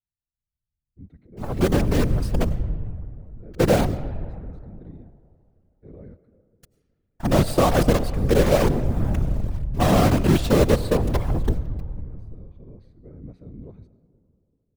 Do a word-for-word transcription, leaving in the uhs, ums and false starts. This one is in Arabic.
أنت كده مثلا بدأ اسكندرية، إيه رأيك؟ أنا الساعة عشرة اسكندرية أوي، ما عنديش هذا الصبح. خلاص يبقى مثلا نروح